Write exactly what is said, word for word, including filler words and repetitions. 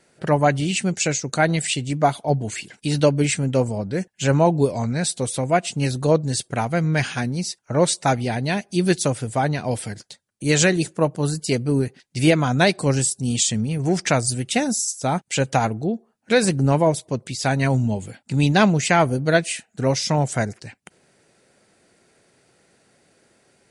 Prowadziliśmy przeszukanie w siedzibach obu firm i zdobyliśmy dowody, że mogły one stosować niezgodny z prawem mechanizm rozstawiania i wycofywania ofert. Jeżeli ich propozycje były dwiema najkorzystniejszymi, wówczas zwycięzca przetargu rezygnował z podpisania umowy. Gmina musiała wybrać droższą ofertę.